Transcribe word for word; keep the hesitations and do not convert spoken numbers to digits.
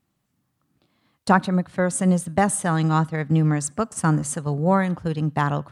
Doctor McPherson is the best-selling author of numerous books on the Civil War, including Battle